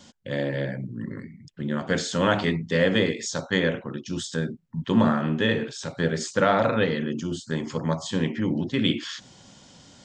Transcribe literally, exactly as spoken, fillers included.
Eh, quindi una persona che deve saper con le giuste domande, saper estrarre le giuste informazioni più utili